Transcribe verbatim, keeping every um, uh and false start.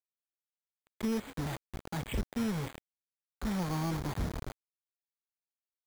Песня о четыре колонны.